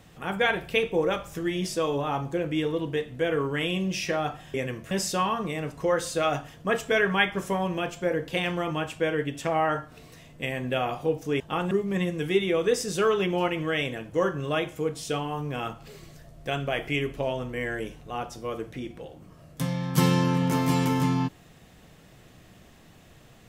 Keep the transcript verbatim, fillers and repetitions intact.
I've got it capoed up three, so I'm going to be a little bit better range uh, in this song. And of course, uh, much better microphone, much better camera, much better guitar. And uh, hopefully on the improvement in the video. This is Early Morning Rain, a Gordon Lightfoot song uh, done by Peter, Paul, and Mary, lots of other people.